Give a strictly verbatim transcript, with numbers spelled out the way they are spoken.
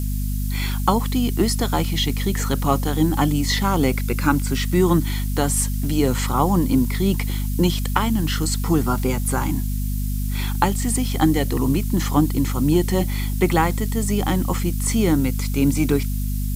Auch die österreichische Kriegsreporterin Alice Scharleck bekam zu spüren, dass wir Frauen im Krieg nicht einen Schuss Pulver wert seien. Als sie sich an der Dolomitenfront informierte, begleitete sie ein Offizier, mit dem sie durch